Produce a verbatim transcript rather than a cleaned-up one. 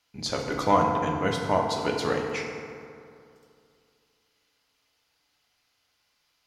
have declined in most parts of its range.